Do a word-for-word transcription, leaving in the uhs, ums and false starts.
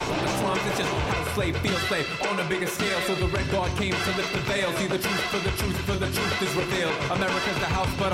It's just how slave feels slave on a bigger scale. So the Red Guard came to lift the veil. See the truth for the truth for the truth is revealed. America's the house, but